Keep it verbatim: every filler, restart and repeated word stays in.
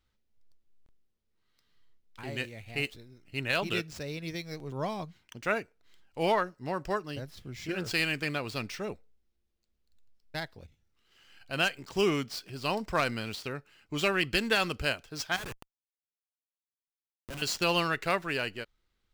I he, have he, to, he nailed he it. He didn't say anything that was wrong. That's right. Or, more importantly, That's for sure. he didn't say anything that was untrue. Exactly. And that includes his own prime minister, who's already been down the path, has had it, and is still in recovery, I guess.